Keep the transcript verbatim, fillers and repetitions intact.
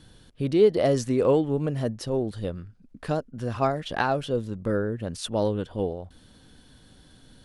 He did as the old woman had told him, cut the heart out of the bird and swallowed it whole.